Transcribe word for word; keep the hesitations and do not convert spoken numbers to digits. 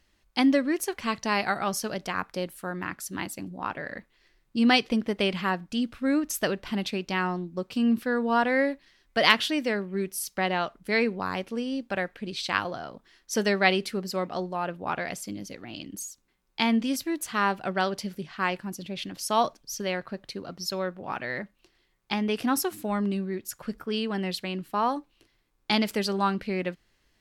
And the roots of cacti are also adapted for maximizing water. You might think that they'd have deep roots that would penetrate down looking for water, but actually their roots spread out very widely but are pretty shallow, so they're ready to absorb a lot of water as soon as it rains. And these roots have a relatively high concentration of salt, so they are quick to absorb water. And they can also form new roots quickly when there's rainfall. And if there's a long period of